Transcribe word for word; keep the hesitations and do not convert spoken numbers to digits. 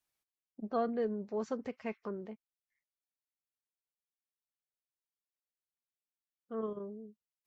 너는 뭐 선택할 건데? 어,